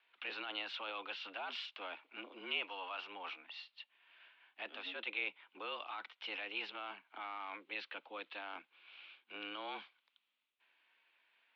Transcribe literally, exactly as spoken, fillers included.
признания своего государства ну, не было возможности. Это все-таки был акт терроризма э, без какой-то, ну,